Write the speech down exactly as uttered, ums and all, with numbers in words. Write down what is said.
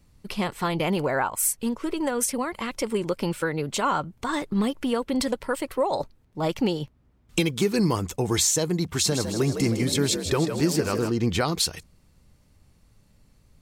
you can't find anywhere else, including those who aren't actively looking for a new job, but might be open to the perfect role, like me. In a given month, over seventy percent of LinkedIn users don't visit other leading job sites.